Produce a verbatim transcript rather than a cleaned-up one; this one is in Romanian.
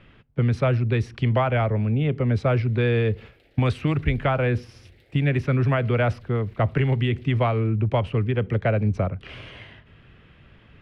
pe mesajul de schimbare a României, pe mesajul de măsuri prin care tinerii să nu-și mai dorească ca prim obiectiv al, după absolvire, plecarea din țară?